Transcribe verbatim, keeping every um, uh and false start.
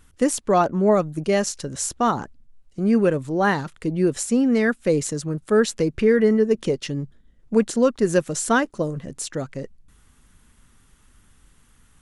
This brought more of the guests to the spot, and you would have laughed could you have seen their faces when first they peered into the kitchen, which looked as if a cyclone had struck it.